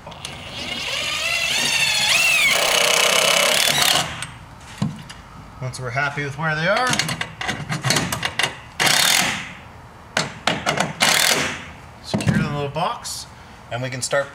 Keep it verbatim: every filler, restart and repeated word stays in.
Once we're happy with where they are, secure the little box, and we can start